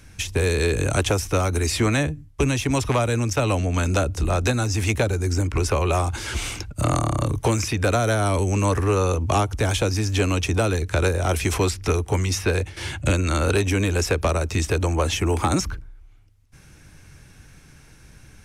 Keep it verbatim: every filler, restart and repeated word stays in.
această agresiune, până și Moscova a renunțat la un moment dat la denazificare, de exemplu, sau la uh, considerarea unor uh, acte, așa zis, genocidale, care ar fi fost uh, comise în uh, regiunile separatiste Donbass și Luhansk.